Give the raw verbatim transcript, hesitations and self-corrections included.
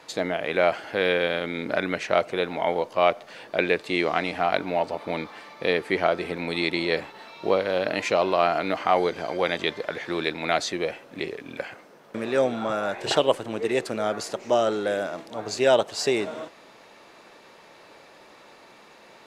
نستمع إلى المشاكل المعوقات التي يعانيها الموظفون في هذه المديرية، وإن شاء الله نحاول ونجد الحلول المناسبة لها. اليوم تشرفت مديريتنا باستقبال أو بزيارة السيد